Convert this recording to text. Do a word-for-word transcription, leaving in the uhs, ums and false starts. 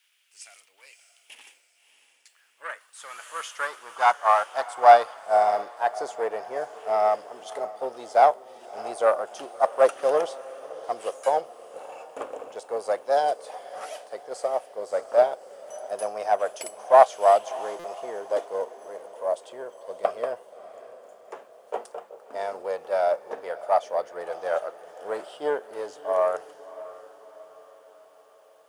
this out of the way. All right, so in the first straight, we've got our X Y um, axis right in here. Um, I'm just going to pull these out, and these are our two upright pillars. Comes with foam. Just goes like that. Take this off, goes like that. And then we have our two cross rods right in here that go right across here, plug in here. And would, uh, would be our cross rods right in there. Uh, right here is our